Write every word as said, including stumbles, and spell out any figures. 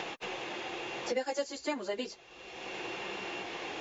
Тебя хотят в систему забить.